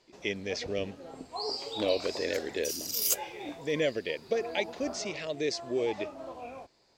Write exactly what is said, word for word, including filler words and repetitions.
in this room? No, but they never did. They never did. But I could see how this would